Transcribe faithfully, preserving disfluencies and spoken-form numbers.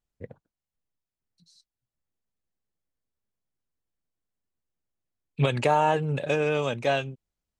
เหมือนกันเออเหมือนกัน